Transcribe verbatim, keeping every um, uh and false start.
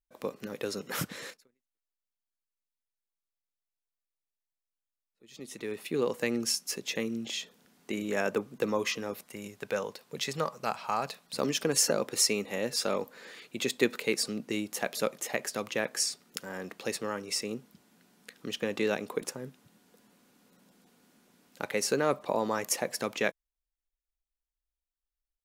but no, it doesn't. So we just need to do a few little things to change the uh, the, the motion of the the build, which is not that hard. So I'm just going to set up a scene here. So you just duplicate some the text text objects and place them around your scene. I'm just going to do that in QuickTime. Okay, so now I've put all my text objects.